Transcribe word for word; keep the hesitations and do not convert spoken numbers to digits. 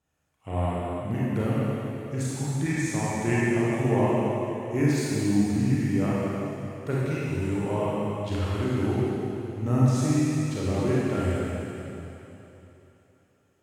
ᱢᱤᱫᱴᱟᱝ ᱥᱠᱩᱴᱤ ᱥᱟᱶᱛᱮ ᱟᱠᱚᱣᱟᱜ ᱮᱥ ᱤᱭᱩ ᱵᱷᱤ ᱨᱮᱭᱟᱜ ᱛᱟᱹᱠᱤᱫ ᱦᱩᱭᱩᱜᱼᱟ ᱡᱟᱦᱟᱸ ᱨᱮᱫᱚ ᱱᱟᱱᱥᱤ ᱪᱟᱞᱟᱣᱮᱫ ᱛᱟᱦᱮᱸ ᱾